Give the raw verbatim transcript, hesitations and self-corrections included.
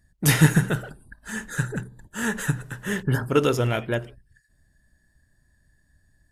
Los frutos son la plata.